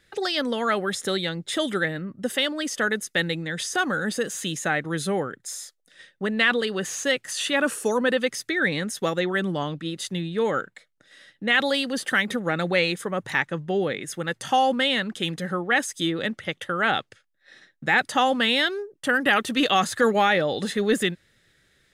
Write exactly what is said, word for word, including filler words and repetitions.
Natalie and Laura were still young children, the family started spending their summers at seaside resorts. When Natalie was six, she had a formative experience while they were in Long Beach, New York. Natalie was trying to run away from a pack of boys when a tall man came to her rescue and picked her up. That tall man turned out to be Oscar Wilde, who was in